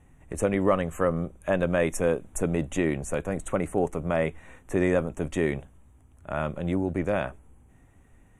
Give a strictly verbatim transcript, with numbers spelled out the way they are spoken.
It's only running from end of May to, to mid-June, so I think it's twenty-fourth of May to the eleventh of June, um, and you will be there.